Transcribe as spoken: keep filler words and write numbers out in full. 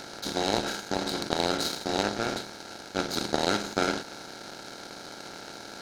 Smoke from the boy's forehead and the boy said,